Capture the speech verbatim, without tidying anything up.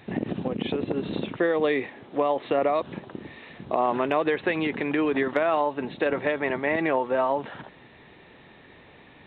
which this is fairly well set up. Um, another thing you can do with your valve, instead of having a manual valve,